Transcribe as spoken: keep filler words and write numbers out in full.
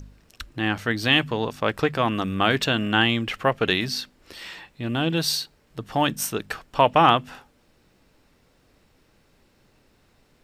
Now, for example, if I click on the motor named properties, you'll notice the points that pop up